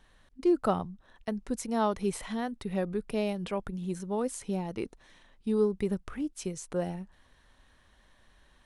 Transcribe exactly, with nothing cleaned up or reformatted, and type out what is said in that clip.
"Do come," and putting out his hand to her bouquet and dropping his voice, he added, "You will be the prettiest there."